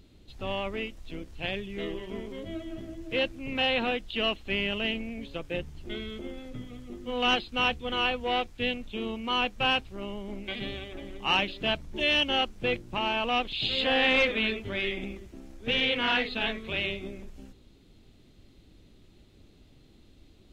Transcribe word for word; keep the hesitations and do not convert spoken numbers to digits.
Story to tell you, it may hurt your feelings a bit. Last night when I walked into my bathroom, I stepped in a big pile of shaving cream. Be nice and clean.